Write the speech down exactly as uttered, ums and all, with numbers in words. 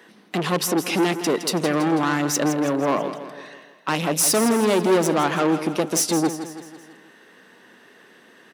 and helps them connect it to their own lives and the real world. I had so many ideas about how we could get the students